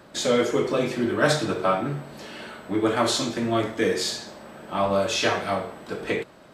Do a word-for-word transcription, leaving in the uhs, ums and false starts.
So if we play through the rest of the pattern, we would have something like this. I'll uh, shout out the pick.